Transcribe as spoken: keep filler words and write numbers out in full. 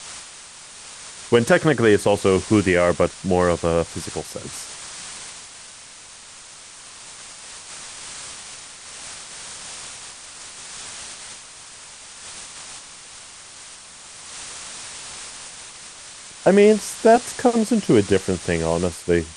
When technically it's also who they are, but more of a physical sense. I mean, that comes into a different thing, honestly.